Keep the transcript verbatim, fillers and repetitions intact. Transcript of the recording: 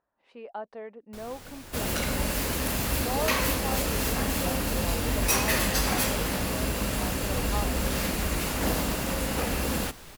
She uttered no complaint, nor